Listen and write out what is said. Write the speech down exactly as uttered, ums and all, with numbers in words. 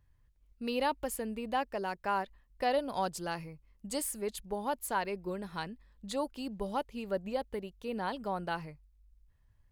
ਮੇਰਾ ਪਸੰਦੀਦਾ ਕਲਾਕਾਰ ਕਰਨ ਔਜਲਾ ਹੈ, ਜਿਸ ਵਿੱਚ ਬਹੁਤ ਸਾਰੇ ਗੁਣ ਹਨ, ਜੋ ਕਿ ਬਹੁਤ ਹੀ ਵਧੀਆ ਤਰੀਕੇ ਨਾਲ ਗਾਉਂਦਾ ਹੈ।